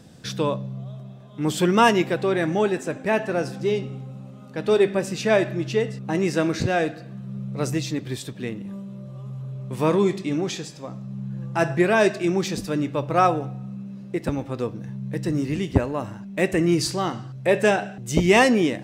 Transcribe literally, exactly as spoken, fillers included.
что мусульмане, которые молятся пять раз в день, которые посещают мечеть, они замышляют различные преступления. Воруют имущество, отбирают имущество не по праву и тому подобное. Это не религия Аллаха, это не ислам, это деяние